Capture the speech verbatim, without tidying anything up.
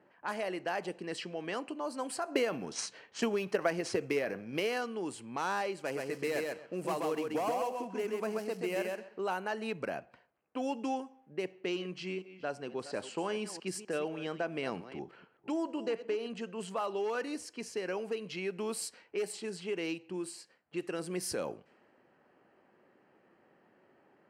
A realidade é que neste momento nós não sabemos se o Inter vai receber menos, mais, vai receber um valor igual ao que o Grêmio vai receber lá na Libra. Tudo depende das negociações que estão em andamento. Tudo depende dos valores que serão vendidos estes direitos de transmissão.